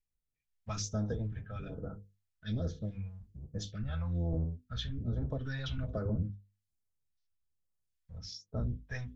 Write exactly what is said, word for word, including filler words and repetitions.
Bastante complicado, la verdad. Además, con España no hubo hace un, hace un par de días un apagón bastante